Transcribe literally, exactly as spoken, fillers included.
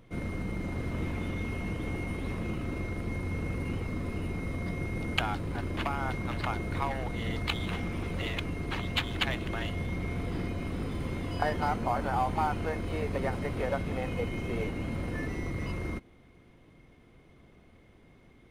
จากอัลฟาคำสั่งเข้า เอ พี เอ พี ที ใช่หรือไม่ใช่ครับขอให้หน่วยอัลฟาเคลื่อนที่ไปยังเซคิวร์ด็อกิเมนต์ เอ พี ซี